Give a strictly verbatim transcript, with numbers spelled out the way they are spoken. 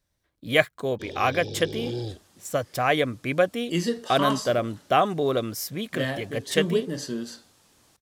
यः कोऽपि आगच्छति स चायं पिबति अनन्तरं ताम्बूलं स्वीकृत्य गच्छति।